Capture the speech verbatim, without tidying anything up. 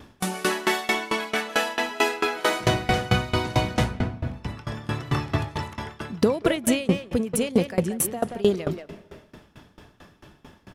Добрый день! Понедельник, одиннадцатое апреля.